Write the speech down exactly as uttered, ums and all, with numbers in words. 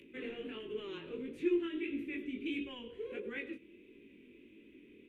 Over two hundred fifty people have registered.